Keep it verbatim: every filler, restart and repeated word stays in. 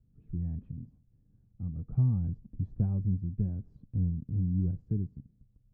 reactions um, or caused these thousands of deaths in, in U S citizens.